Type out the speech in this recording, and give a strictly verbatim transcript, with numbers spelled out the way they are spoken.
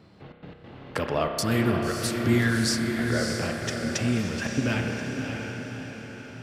A couple hours later, we grabbed some beers, I grabbed a pack of T N T and was heading back.